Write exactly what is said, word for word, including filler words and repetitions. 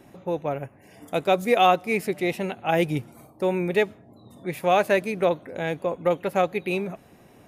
हो पा रहा है। और कभी आग की सिचुएशन आएगी तो मुझे विश्वास है कि डॉक्टर डॉक्टर साहब की टीम